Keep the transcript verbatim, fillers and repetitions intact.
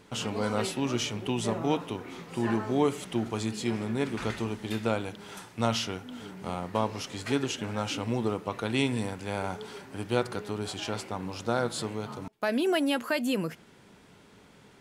Нашим военнослужащим ту заботу, ту любовь, ту позитивную энергию, которую передали наши бабушки с дедушками, наше мудрое поколение для ребят, которые сейчас там нуждаются в этом. Помимо необходимых